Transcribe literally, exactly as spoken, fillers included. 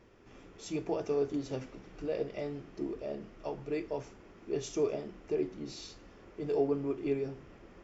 Singapore authorities have declared an end to an outbreak of gastroenteritis in the Owen Road area